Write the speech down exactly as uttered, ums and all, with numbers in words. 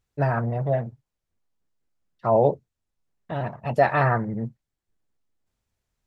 นานเนี่ยเพื่อนเขาอ่าอาจจะอ่าน